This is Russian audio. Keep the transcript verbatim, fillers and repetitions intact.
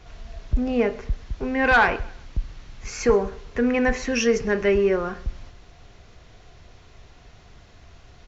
Нет, умирай. Все, ты мне на всю жизнь надоела.